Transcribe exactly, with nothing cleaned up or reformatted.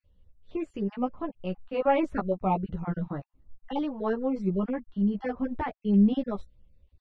সেই চিনেমাখন একেবাৰে চাব পৰা বিধৰ নহয়। কালি মই মোৰ জীৱনৰ তিনিটা ঘণ্টা এনেই নষ্ট